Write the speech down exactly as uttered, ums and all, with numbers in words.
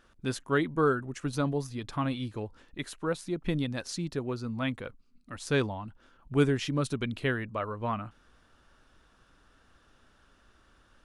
This great bird, which resembles the Etana eagle, expressed the opinion that Sita was in Lanka, or Ceylon, whither she must have been carried by Ravana.